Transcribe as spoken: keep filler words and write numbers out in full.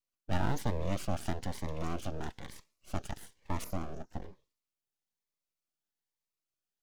There are also nearshore centers in larger matters, such as hostile opening.